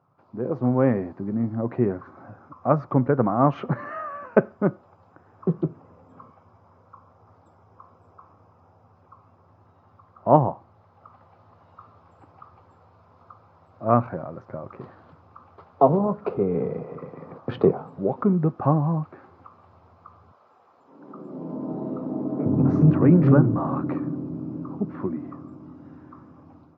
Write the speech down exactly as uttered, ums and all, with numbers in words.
Det er som way to getting okay. Alles komplett am Arsch. Aha. Ach ja, alles klar, okay. Okay, verstehe. Walk in the park. A strange landmark. Hopefully.